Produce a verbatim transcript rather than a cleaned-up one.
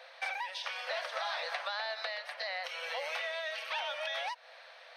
That's right, it's my man's dad. Oh yeah, it's my man.